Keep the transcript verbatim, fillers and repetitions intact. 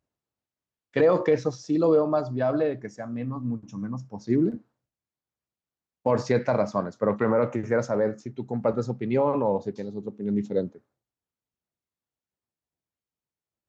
Creo que eso sí lo veo más viable de que sea menos, mucho menos posible, por ciertas razones. Pero primero quisiera saber si tú compartes opinión o si tienes otra opinión diferente.